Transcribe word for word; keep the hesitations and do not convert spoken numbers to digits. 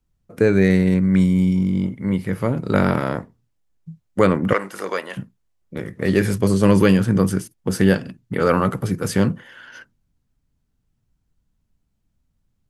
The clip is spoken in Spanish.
De mi, mi jefa, la, bueno, realmente es la dueña. Eh, ella y su esposo son los dueños, entonces, pues ella iba a dar una capacitación.